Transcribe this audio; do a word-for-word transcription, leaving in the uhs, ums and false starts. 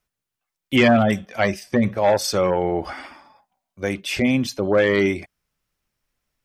Yeah, and I, I think also they changed the way